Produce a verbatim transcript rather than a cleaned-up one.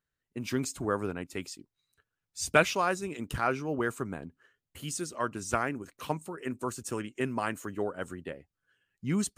and drinks to wherever the night takes you. Specializing in casual wear for men, Pieces are designed with comfort and versatility in mind for your everyday. Use